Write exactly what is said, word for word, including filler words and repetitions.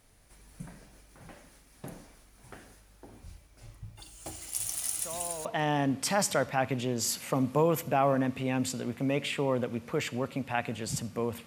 And test our packages from both Bower and N P M so that we can make sure that we push working packages to both